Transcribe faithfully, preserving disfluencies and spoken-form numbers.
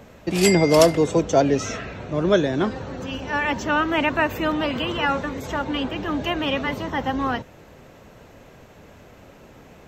तीन हजार दो सौ चालीस नॉर्मल है ना जी। और अच्छा हुआ मेरा परफ्यूम मिल गया, ये आउट ऑफ स्टॉक नहीं थे क्योंकि मेरे पास ये खत्म हुआ।